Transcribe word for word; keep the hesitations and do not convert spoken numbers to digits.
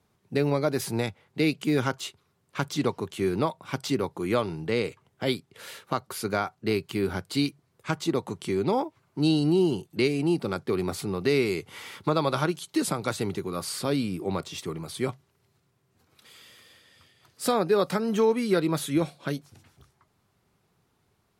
電話がですね ゼロきゅうはち はちろくきゅう のはちろくよんゼロ、はい、ファックスが ゼロきゅうはち はちろくきゅう のににゼロにとなっておりますので、まだまだ張り切って参加してみてください。お待ちしておりますよ。さあでは誕生日やりますよ。はい、